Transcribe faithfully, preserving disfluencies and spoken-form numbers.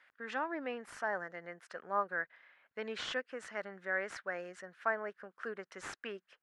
Brujon remained silent an instant longer. Then he shook his head in various ways, and finally concluded to speak.